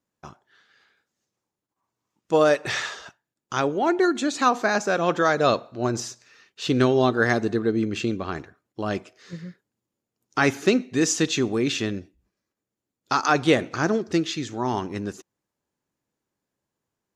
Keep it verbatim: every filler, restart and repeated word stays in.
But I wonder just how fast that all dried up once she no longer had the W W E machine behind her. Like, mm-hmm. I think this situation, uh, again, I don't think she's wrong in the th-